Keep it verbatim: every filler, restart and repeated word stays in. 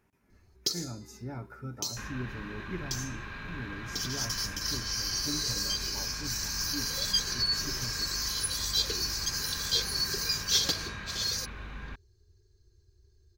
贝朗齐亚科达是一种由意大利布雷西亚城制成生产的保护伞叶子汽车品。